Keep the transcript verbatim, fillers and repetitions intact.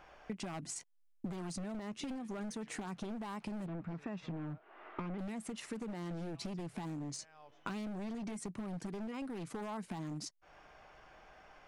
jobs. There was no matching of runs or tracking back in the unprofessional. On a message for the Man U T V fans, I am really disappointed and angry for our fans.